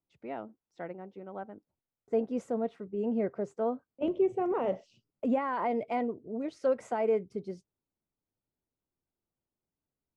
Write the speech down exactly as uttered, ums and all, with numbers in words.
H B O starting on June eleventh. Thank you so much for being here, Crystal. Thank you so much. Yeah, and and we're so excited to just